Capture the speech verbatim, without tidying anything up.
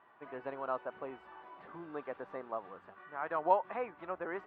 think there's anyone else that plays Toon Link at the same level as him. No, I don't. Well, hey, you know, there is